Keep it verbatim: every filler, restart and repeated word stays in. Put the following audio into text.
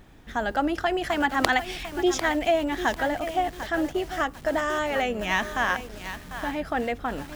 ค่ะแล้วก็ไม่ค่อยมีใครมาทำอะไรดิฉันเองอะค่ะก็เลยโอเคทำที่พักก็ได้อะไรอย่างเงี้ยค่ะเพื่อให้คนได้ผ่อน